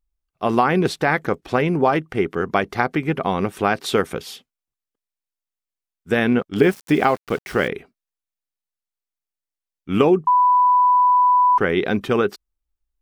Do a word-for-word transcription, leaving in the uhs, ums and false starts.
Align a stack of plain white paper by tapping it on a flat surface. Then lift the output tray. Load tray until it's